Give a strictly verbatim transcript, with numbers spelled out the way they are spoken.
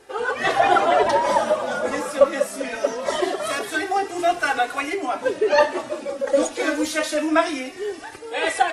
Bien sûr, bien sûr. C'est absolument épouvantable, hein, croyez-moi. Donc, euh, vous cherchez à vous marier.